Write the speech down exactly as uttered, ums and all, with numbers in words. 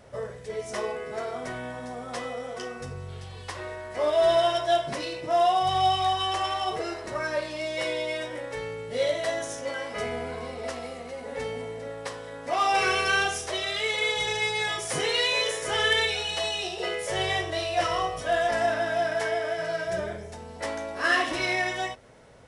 Earth is open for the people who pray in this land. For I still see saints in the altar. I hear the